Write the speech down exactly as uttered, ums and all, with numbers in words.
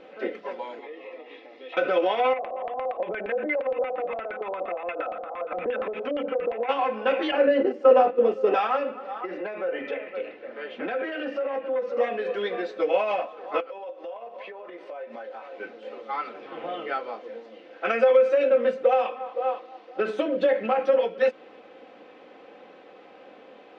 الدعاء بالنبي الله تبارك وتعالى بالخصوص دعاء النبي عليه الصلاة والسلام is never rejected. Nabi alayhi salatu wasalam is doing this dua that, oh Allah, purify my actions. And as I was saying, the misdaq, the subject matter of this